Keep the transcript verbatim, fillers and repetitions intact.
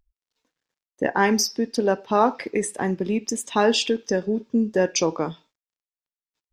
Der Eimsbütteler Park ist ein beliebtes Teilstück der Routen der Jogger.